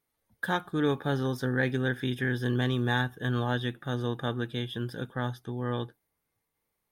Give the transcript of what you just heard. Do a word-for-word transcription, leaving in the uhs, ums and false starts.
Kakuro puzzles are regular features in many math and logic puzzle publications across the world.